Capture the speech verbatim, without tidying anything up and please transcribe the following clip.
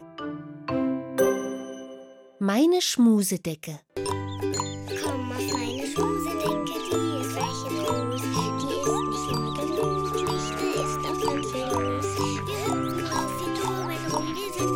Meine Schmusedecke. Komm auf meine Schmusedecke, die ist weich und groß. Die ist nicht immer gemütlich, da ist auch ganz viel los. Wir hüpfen drauf, wir toben rum, wir sind